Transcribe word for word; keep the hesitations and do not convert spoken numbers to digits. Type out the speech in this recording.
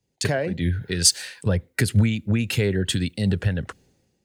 typically okay. do is like, because we we cater to the independent